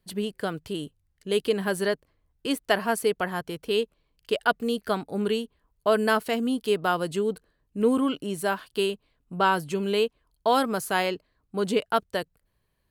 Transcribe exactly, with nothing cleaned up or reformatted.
بھی کم تھی لیکن حضرت اس طرح سے پڑھاتے تھے کہ اپنی کم عمری اور نافہمی کے باوجود نور الایضاح کے بعض جملے اور مسائل مجھے اب تک